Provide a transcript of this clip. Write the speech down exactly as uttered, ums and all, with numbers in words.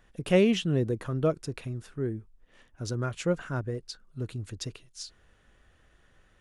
Occasionally the conductor came through, as a matter of habit, looking for tickets.